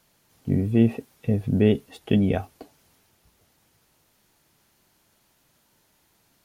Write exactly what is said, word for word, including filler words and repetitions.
du VfB Stuttgart.